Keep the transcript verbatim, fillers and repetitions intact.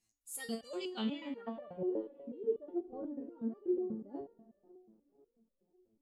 சக தோழி கல்யாணம் நடக்கிறப்போ